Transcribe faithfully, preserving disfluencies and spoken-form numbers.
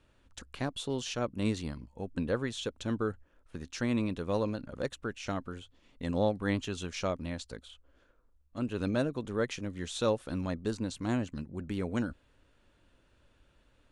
Capsules Shopnasium, opened every September for the training and development of expert shoppers in all branches of Shopnastics. Under the medical direction of yourself and my business management would be a winner.